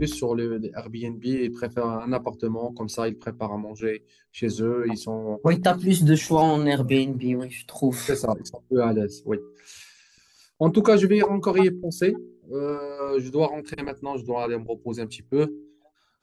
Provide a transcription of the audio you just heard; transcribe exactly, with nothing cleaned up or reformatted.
plus sur le, les Airbnb, ils préfèrent un appartement, comme ça ils préparent à manger chez eux, ils sont, Oui, tu as plus de choix en Airbnb, oui, je trouve. c'est ça, ils sont plus à l'aise, oui. En tout cas, je vais encore y penser. Euh, je dois rentrer maintenant, je dois aller me reposer un petit peu.